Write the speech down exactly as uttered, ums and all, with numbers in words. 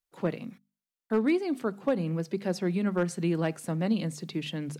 quitting. Her reason for quitting was because her university, like so many institutions,